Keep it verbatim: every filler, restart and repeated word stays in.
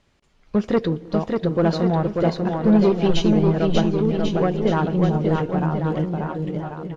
Oltretutto, Oltretutto dopo la sua morte, alcuni dei figli vennero abbattuti o alterati in modo irreparabile.